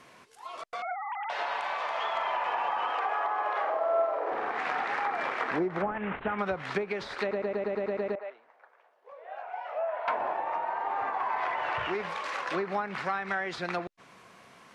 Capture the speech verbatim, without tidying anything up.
We've won some of the biggest states. We've, we've won primaries in the